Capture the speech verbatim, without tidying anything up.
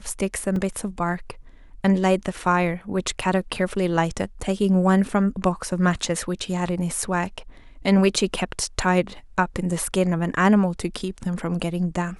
sticks and bits of bark, and laid the fire, which Caddo carefully lighted, taking one from a box of matches which he had in his swag, and which he kept tied up in the skin of an animal to keep them from getting damp.